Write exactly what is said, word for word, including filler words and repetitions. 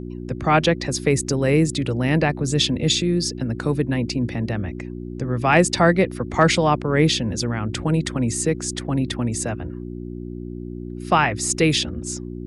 The project has faced delays due to land acquisition issues and the COVID nineteen pandemic. The revised target for partial operation is around twenty twenty-six to twenty twenty-seven. five. Stations.